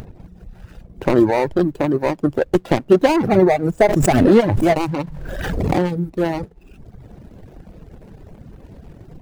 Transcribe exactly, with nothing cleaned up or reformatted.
Tony Walton. Tony Walton said, it can't be done. Tony Walton, the set designer. Yeah, yeah. Uh-huh. And, uh,